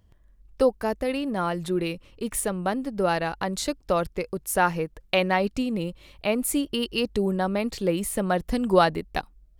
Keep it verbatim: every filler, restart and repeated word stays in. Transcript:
ਧੋਖਾਧੜੀ ਨਾਲ ਜੁੜੇ ਇੱਕ ਸਬੰਧ ਦੁਆਰਾ ਅੰਸ਼ਕ ਤੌਰ ਤੇ ਉਤਸ਼ਾਹਿਤ, ਐੱਨਆਈਟੀ ਨੇ ਐੱਨਸੀਏਏ ਟੂਰਨਾਮੈਂਟ ਲਈ ਸਮਰਥਨ ਗੁਆ ਦਿੱਤਾ।